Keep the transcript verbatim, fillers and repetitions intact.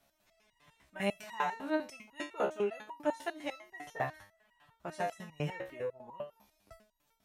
Mae car yn digwydd bod rhywle gwmpas fan hyn bellach, os allwn ni helpu o gwbl.